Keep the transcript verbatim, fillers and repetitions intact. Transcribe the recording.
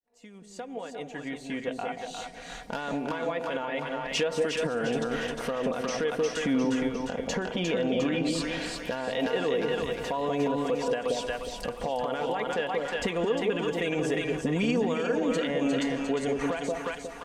To somewhat introduce you to us, um, my wife and I just returned from a trip to uh, Turkey and Greece uh, and Italy, following in the footsteps of Paul. And I would like to take a little bit of the things that we learned and was impressed